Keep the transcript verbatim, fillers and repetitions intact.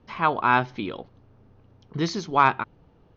how I feel. This is why I